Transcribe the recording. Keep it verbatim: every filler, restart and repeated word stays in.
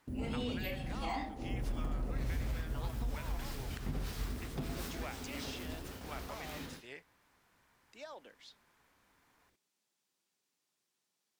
愿意给你钱。The elders.